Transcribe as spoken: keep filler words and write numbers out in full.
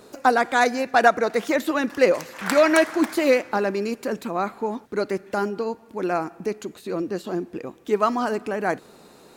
a la calle para proteger sus empleos. Yo no escuché a la ministra del Trabajo protestando por la destrucción de esos empleos, que vamos a declarar.